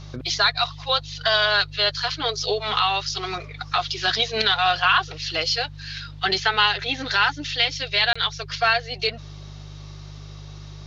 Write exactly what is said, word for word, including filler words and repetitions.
Ich sage auch kurz, äh, wir treffen uns oben auf so einem, auf dieser riesen äh, Rasenfläche. Und ich sag mal, riesen Rasenfläche wäre dann auch so quasi den